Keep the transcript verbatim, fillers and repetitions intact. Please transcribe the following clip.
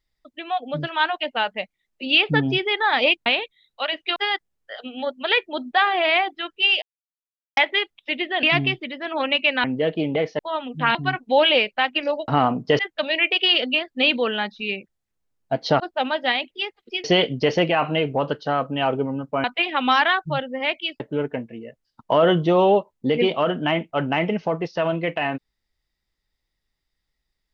Supremo मुसलमानों के साथ है। तो ये सब हम्म। चीजें ना एक है, और इसके ऊपर मु- मतलब एक मुद्दा है जो कि ऐसे सिटीजन, इंडिया के हम्म। सिटीजन होने के नाते इंडिया की इंडिया को हम उठा पर बोले, ताकि लोगों हाँ जैसे, को कम्युनिटी के अगेंस्ट नहीं बोलना चाहिए, अच्छा, को समझ आए कि ये सब चीजें जैसे जैसे कि आपने एक बहुत अच्छा अपने आर्गुमेंट में पॉइंट, आते, हमारा फर्ज है कि सेक्युलर कंट्री है, और जो लेकिन और नाइन और नाइनटीन फोर्टी सेवन के टाइम